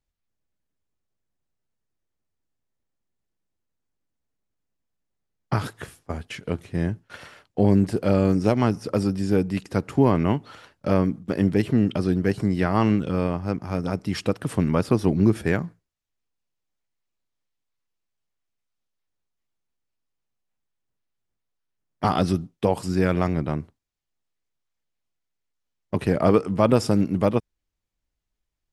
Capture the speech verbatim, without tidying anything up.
Ach Quatsch, okay. Und äh, sag mal, also diese Diktatur, ne? Ähm, in welchem, also in welchen Jahren äh, hat, hat die stattgefunden? Weißt du, so ungefähr? Ah, also doch sehr lange dann. Okay, aber war das dann, war das